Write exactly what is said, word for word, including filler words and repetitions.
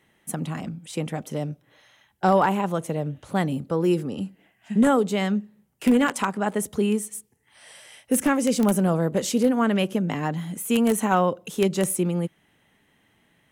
sometime. She interrupted him. Oh, I have looked at him. Plenty. Believe me. No, Jim. Can we not talk about this, please? This conversation wasn't over, but she didn't want to make him mad, seeing as how he had just seemingly